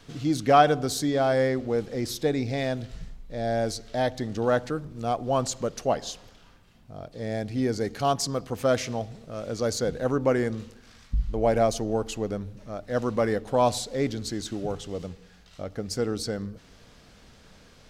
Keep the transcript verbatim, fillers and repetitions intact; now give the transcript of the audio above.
He's guided the C I A with a steady hand as acting director, not once but twice. Uh, and he is a consummate professional. Uh, as I said, everybody in the White House who works with him, uh, everybody across agencies who works with him, uh, considers him